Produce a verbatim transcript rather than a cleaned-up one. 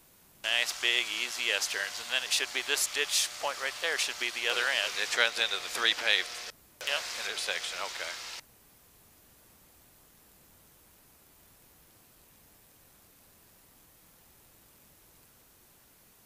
Nice, big, easy S-turns, and then it should be this ditch point right there should be the other end. It turns into the three paved yep. intersection, okay.